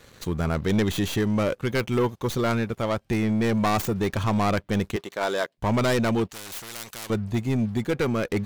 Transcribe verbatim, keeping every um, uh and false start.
සූදානම් වෙන්නේ. විශේෂයෙන්ම ක්‍රිකට් ලෝක කුසලානයට තවත් තියෙන්නේ මාස දෙකමාරක් වෙන කෙටි කාලයක් පමණයි. නමුත් ශ්‍රී ලංකාව දිගින් දිගටම